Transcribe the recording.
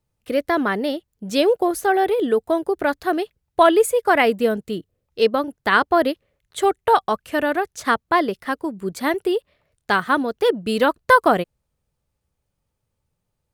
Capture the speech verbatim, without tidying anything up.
କ୍ରେତାମାନେ ଯେଉଁ କୌଶଳରେ ଲୋକଙ୍କୁ ପ୍ରଥମେ ପଲିସି କରାଇଦିଅନ୍ତି ଏବଂ ତା'ପରେ ଛୋଟ ଅକ୍ଷରର ଛାପା ଲେଖାକୁ ବୁଝାନ୍ତି, ତାହା ମୋତେ ବିରକ୍ତ କରେ।